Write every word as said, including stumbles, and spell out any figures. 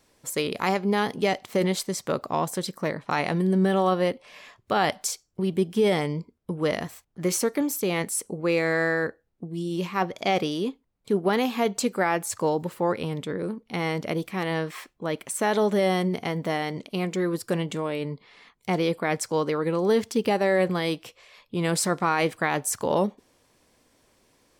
See, I have not yet finished this book, also to clarify. I'm in the middle of it, but we begin with the circumstance where we have Eddie, who went ahead to grad school before Andrew, and Eddie kind of like settled in, and then Andrew was going to join Eddie at grad school. They were going to live together and like, you know, survive grad school.